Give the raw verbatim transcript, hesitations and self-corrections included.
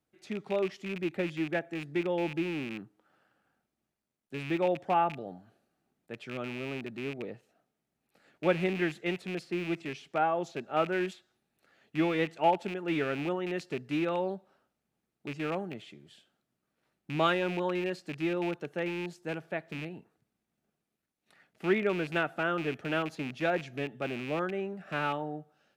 too close to you because you've got this big old beam, this big old problem that you're unwilling to deal with? What hinders intimacy with your spouse and others? You, it's ultimately your unwillingness to deal with your own issues. My unwillingness to deal with the things that affect me. Freedom is not found in pronouncing judgment, but in learning how